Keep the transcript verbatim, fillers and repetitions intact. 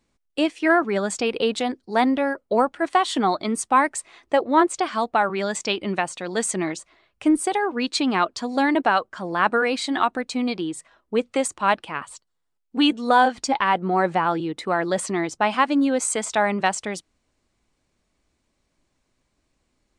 If you're a real estate agent, lender, or professional in Sparks that wants to help our real estate investor listeners, consider reaching out to learn about collaboration opportunities with this podcast. We'd love to add more value to our listeners by having you assist our investors